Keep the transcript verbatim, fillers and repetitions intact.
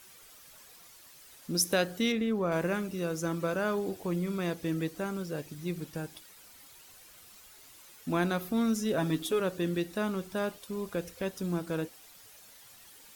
Mstatili wa rangi ya zambarau uko nyuma ya pembe tano za kijivu tatu. Mwanafunzi amechora pembe tano tatu katikati mwa karatasi.